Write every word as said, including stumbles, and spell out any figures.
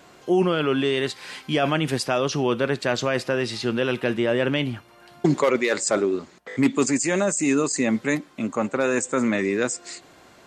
uno de los líderes, y ha manifestado su voz de rechazo a esta decisión de la alcaldía de Armenia. Un cordial saludo. Mi posición ha sido siempre en contra de estas medidas